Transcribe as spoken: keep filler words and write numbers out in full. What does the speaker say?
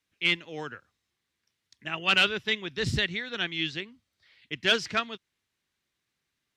in order. Now, one other thing with this set here that I'm using, it does come with